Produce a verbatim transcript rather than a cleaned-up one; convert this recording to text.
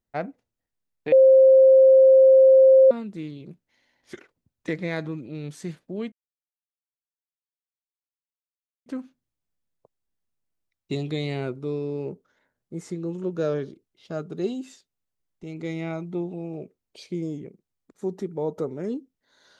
sabe? De ter ganhado um circuito, tinha ganhado em segundo lugar xadrez, tinha ganhado acho que futebol também.